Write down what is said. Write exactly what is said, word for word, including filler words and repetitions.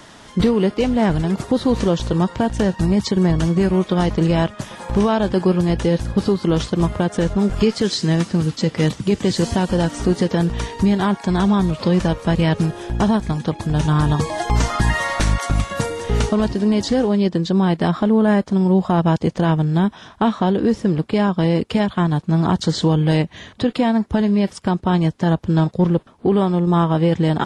Döwlet emläginiň hususlaşdyrmak prosesyny geçirmeginiň zerurlygy aýdylýar. Bu barada görüňedir hususlaşdyrmak prosesynyň geçirişine öňüňizde çeker. Gepleşik Pragadak studiýadan men Altyn Amanurdy ýazap barýaryn. Azatlyň turkunlaryny alyň. Hormatly dinleýijiler, on ýedinji maýda Ahal welaýatynyň Ruhabat etrawyna Ahal ösümlik ýagy kärhanatynyň açylyşy boldy. Türkiýanyň Polymex kompaniýasy tarapyndan gurulyp ulanylmaga berilen